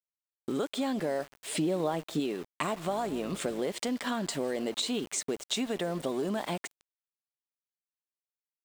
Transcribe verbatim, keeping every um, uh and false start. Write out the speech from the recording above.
Look younger, feel like you. Add volume for lift and contour in the cheeks with Juvederm Voluma X.